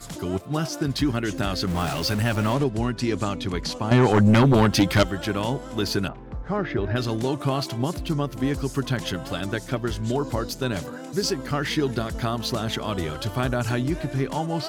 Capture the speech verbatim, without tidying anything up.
Go with less than two hundred thousand miles and have an auto warranty about to expire or no warranty coverage at all? Listen up. CarShield has a low-cost month-to-month vehicle protection plan that covers more parts than ever. Visit carshield dot com slash audio to find out how you can pay almost